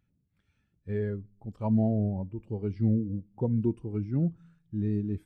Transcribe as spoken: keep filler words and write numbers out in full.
Et contrairement à d'autres régions, ou comme d'autres régions, les, les